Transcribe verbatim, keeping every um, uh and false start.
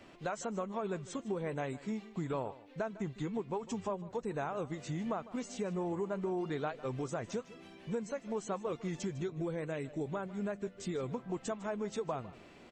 đã săn đón Hojlund suốt mùa hè này khi Quỷ Đỏ đang tìm kiếm một mẫu trung phong có thể đá ở vị trí mà Cristiano Ronaldo để lại ở mùa giải trước. Ngân sách mua sắm ở kỳ chuyển nhượng mùa hè này của Man United chỉ ở mức một trăm hai mươi triệu bảng.